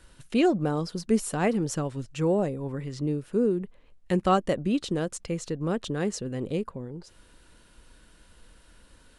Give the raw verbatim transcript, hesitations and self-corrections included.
The field mouse was beside himself with joy over his new food and thought that beech nuts tasted much nicer than acorns.